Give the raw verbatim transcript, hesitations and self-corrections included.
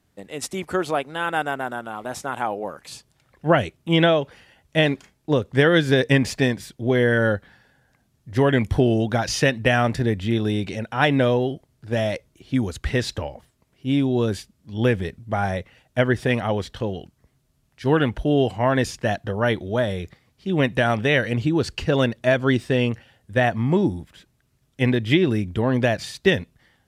And, and Steve Kerr's like, no, no, no, no, no, no. That's not how it works. Right. You know, and look, there was an instance where Jordan Poole got sent down to the G League, and I know that he was pissed off. He was livid by everything I was told. Jordan Poole harnessed that the right way. He went down there, and he was killing everything that moved in the G League during that stint.